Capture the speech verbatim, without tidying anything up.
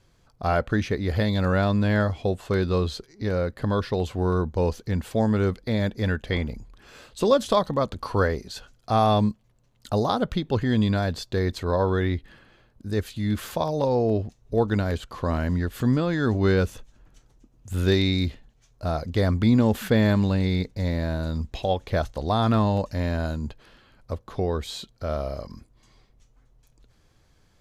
I appreciate you hanging around there. Hopefully those uh, commercials were both informative and entertaining. So let's talk about the craze. Um, a lot of people here in the United States are already, if you follow organized crime, you're familiar with the uh, Gambino family and Paul Castellano and, of course, um,